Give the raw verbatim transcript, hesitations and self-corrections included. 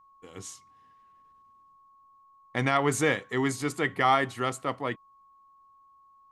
this. And that was it. It was just a guy dressed up like